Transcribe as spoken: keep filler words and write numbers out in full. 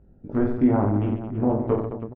In questi anni molto